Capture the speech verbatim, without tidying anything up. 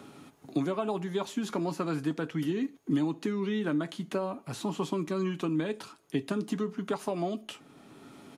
On verra lors du versus comment ça va se dépatouiller, mais en théorie la Makita à cent soixante-quinze newtons mètres est un petit peu plus performante.